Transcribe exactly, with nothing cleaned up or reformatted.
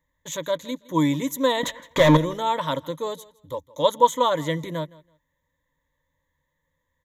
विश्वचषकांतली पयलीच मॅच कॅमेरूना आड हारतकच धक्कोच बसलो अर्जेंटिनाक.